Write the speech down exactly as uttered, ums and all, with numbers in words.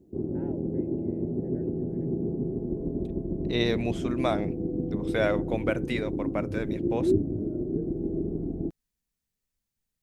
Eh, musulmán, o sea, convertido por parte de mi esposa.